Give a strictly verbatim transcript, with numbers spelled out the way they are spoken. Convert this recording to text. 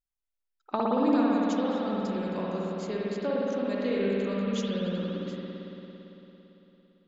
ალბომი გამოირჩევა ხანგრძლივი კომპოზიციებით და უფრო მეტი ელექტრონული ჟღერადობით.